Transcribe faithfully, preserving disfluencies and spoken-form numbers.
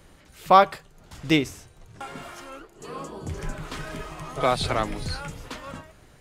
Fuck this. Flash Ramus.